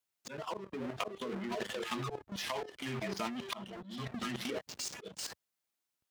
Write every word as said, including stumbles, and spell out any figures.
Seine Ausbildung absolvierte er Fach Schauspiel, Gesang, Pantomime und Regie-Assistenz.